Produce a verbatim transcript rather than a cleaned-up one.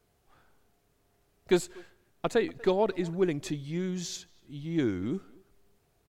Because I'll tell you, God is willing to use you